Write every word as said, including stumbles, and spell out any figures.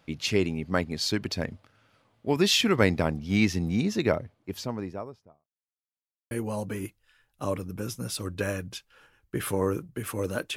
you're cheating, you're making a super team. Well, this should have been done years and years ago if some of these other stuff may well be out of the business or dead before before that